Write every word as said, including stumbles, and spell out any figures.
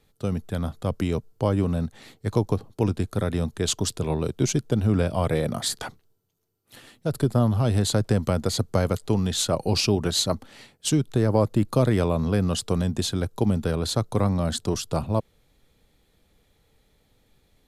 toimittajana Tapio Pajunen ja koko Politiikkaradion keskustelu löytyy sitten Yle Areenasta. Jatketaan aiheessa eteenpäin tässä päivätunnissa osuudessa. Syyttäjä vaatii Karjalan lennoston entiselle komentajalle sakkorangaistusta.